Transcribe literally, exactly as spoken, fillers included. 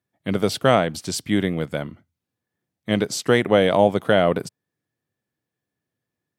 and the scribes disputing with them. And straightway all the crowd